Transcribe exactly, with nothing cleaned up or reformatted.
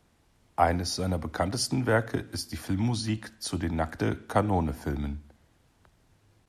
Eines seiner bekanntesten Werke ist die Filmmusik zu den Nackte Kanone-Filmen.